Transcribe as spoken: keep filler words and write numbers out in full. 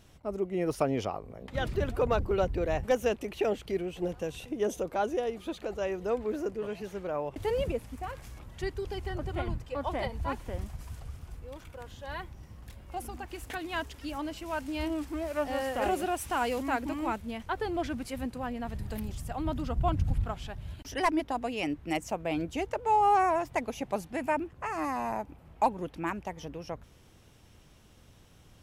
a drugi nie dostanie żadnej. Ja tylko makulaturę, gazety, książki różne też. Jest okazja i przeszkadzają w domu, bo już za dużo się zebrało. Ten niebieski, tak? Czy tutaj ten, o te ten, malutkie? O ten, o ten, tak? O ten. Już proszę. To są takie skalniaczki, one się ładnie mhm, rozrastają, e, rozrastają mhm. tak, dokładnie. A ten może być ewentualnie nawet w doniczce. On ma dużo pączków, proszę. Dla mnie to obojętne, co będzie, to bo z tego się pozbywam, a ogród mam także dużo.